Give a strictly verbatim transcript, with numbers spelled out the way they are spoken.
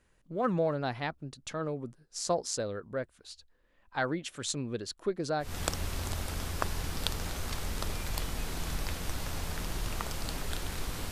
One morning I happened to turn over the salt cellar at breakfast. I reached for some of it as quick as I could.